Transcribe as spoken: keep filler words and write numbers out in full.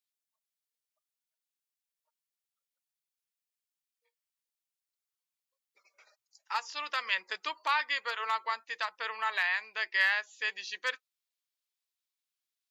Assolutamente, tu paghi per una quantità, per una land che è sedici per